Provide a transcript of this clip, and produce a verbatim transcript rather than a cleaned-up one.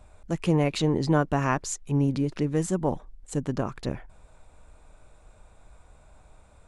"The connection is not perhaps immediately visible," said the doctor.